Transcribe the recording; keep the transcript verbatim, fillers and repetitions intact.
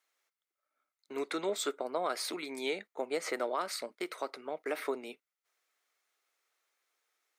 Nous tenons cependant à souligner combien ces droits sont étroitement plafonnés.